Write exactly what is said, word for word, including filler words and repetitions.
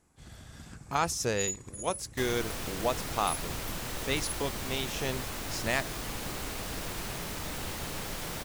I say, what's good, what's poppin'? Facebook Nation, Snap